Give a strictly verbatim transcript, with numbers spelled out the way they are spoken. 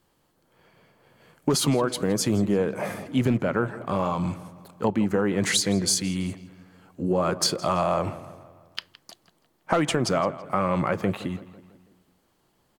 with some more experience, he can get even better. Um, it'll be very interesting to see what uh, how he turns out. Um, I think he